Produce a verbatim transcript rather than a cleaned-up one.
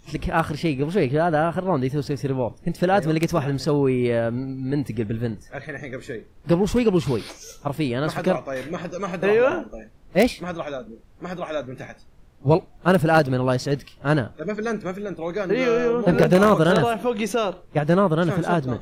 لك اخر شيء قبل شوي هذا اخر راوند يسوي ريبورت كنت في الادمن لقيت واحد مسوي منتقل بالفنت الحين الحين قبل شوي قبل شوي قبل شوي حرفيا انا فكرت طيب ما حد ما حد ايوه طيب ايش ما حد راح الادمن ما حد راح الادمن تحت والله انا في الادمن الله يسعدك انا ما في الانت ما في الانت روقان ايوه ايوه قاعد اناظر انا فوق يسار قاعد اناظر انا في الادمن